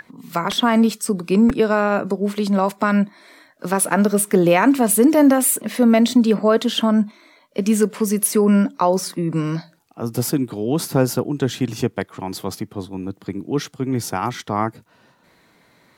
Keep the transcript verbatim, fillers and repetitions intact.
wahrscheinlich zu Beginn ihrer beruflichen Laufbahn was anderes gelernt. Was sind denn das für Menschen, die heute schon diese Positionen ausüben? Also das sind großteils sehr unterschiedliche Backgrounds, was die Personen mitbringen. Ursprünglich sehr stark